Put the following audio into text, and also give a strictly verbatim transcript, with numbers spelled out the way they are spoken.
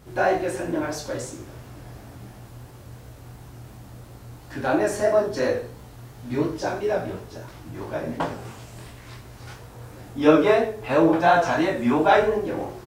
나에게 설명할 수가 있습니다. 그 다음에 세 번째 묘자입니다. 묘자. 묘가 있는 경우. 여기에 배우자 자리에 묘가 있는 경우.